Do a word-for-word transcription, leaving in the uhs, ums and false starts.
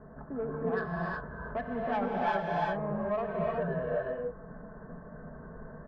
Now, what do you tell us about the